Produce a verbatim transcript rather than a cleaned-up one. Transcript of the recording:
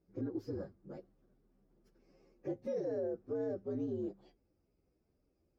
kena usaha. Baik. Kata apa, apa ni